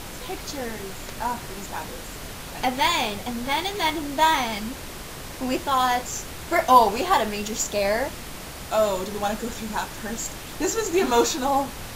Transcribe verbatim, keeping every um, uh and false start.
pictures. Oh, it was fabulous. And then, and then, and then, and then, we thought, for, oh, we had a major scare. Oh, do we want to go through that first? This was the emotional